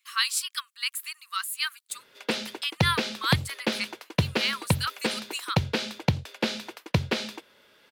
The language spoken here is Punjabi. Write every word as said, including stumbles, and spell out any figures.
ਰਿਹਾਇਸ਼ੀ ਕੰਪਲੈਕਸ ਦੇ ਨਿਵਾਸੀਆਂ ਵਿੱਚੋਂ ਇੱਕ ਇੰਨਾ ਅਪਮਾਨਜਨਕ ਹੈ ਕਿ ਮੈਂ ਉਸ ਦਾ ਵਿਰੋਧੀ ਹਾਂ।